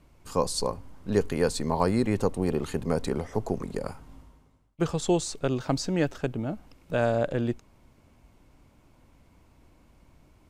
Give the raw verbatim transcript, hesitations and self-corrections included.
خاصة لقياس معايير تطوير الخدمات الحكومية. بخصوص ال خمسمئة خدمة اللي